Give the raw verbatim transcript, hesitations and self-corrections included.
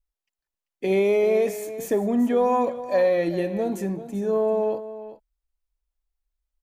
Es, según yo, eh, yendo en sentido